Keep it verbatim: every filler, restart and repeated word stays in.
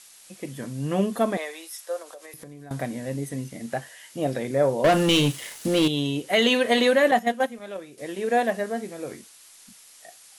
que yo nunca me he visto, nunca me he visto ni Blancanieves, ni Cenicienta, ni El Rey León, ni, ni... El, libro, el libro de la selva sí me lo vi, el libro de la selva sí me lo vi.